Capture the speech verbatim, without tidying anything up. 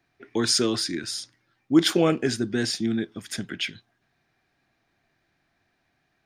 or Celsius? Which one is the best unit of temperature?